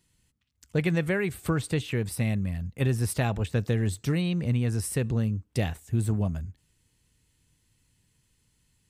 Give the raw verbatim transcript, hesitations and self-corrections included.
Like in the very first issue of Sandman, it is established that there is Dream and he has a sibling, Death, who's a woman.